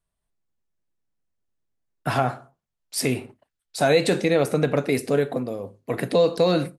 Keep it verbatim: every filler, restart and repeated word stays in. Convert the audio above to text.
Ajá, sí. O sea, de hecho tiene bastante parte de historia cuando, porque todo, todo el,